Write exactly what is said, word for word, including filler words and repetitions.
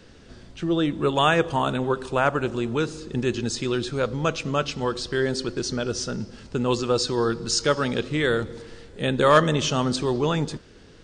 to really rely upon and work collaboratively with Indigenous healers who have much, much more experience with this medicine than those of us who are discovering it here. And there are many shamans who are willing to